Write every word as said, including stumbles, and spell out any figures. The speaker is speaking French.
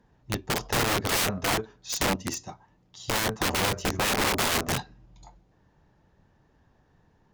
Il portait le grade de scientista, qui est un relativement haut grade.